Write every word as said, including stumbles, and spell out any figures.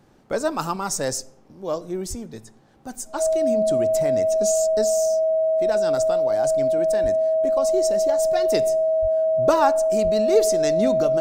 President Mahama says, well, he received it. But asking him to return it is, is he doesn't understand why asking him to return it. Because he says he has spent it. But he believes in a new government